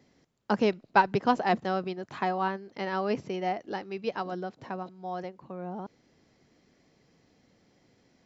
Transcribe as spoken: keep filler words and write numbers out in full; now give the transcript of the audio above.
Okay, but because I've never been to Taiwan and I always say that like maybe I will love Taiwan more than Korea